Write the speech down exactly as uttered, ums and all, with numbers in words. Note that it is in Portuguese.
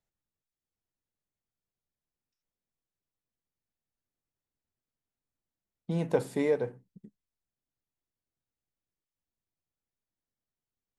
Quinta-feira.